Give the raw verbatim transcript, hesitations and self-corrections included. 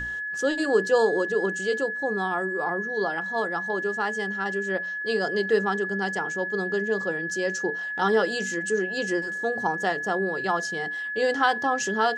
所以我就我就我直接就破门而入而入了，然后然后我就发现他就是那个那对方就跟他讲说不能跟任何人接触，然后要一直就是一直疯狂在在问我要钱，因为他当时他